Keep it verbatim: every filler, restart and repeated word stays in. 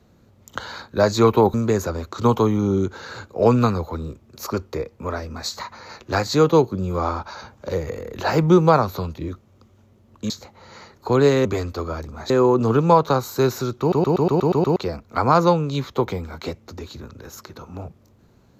ラジオトークジンベエザメ久野という女の子に作ってもらいました。ラジオトークには、えー、ライブマラソンというこれイベントがありまして、これをノルマを達成するとアマゾンギフト券がゲットできるんですけども、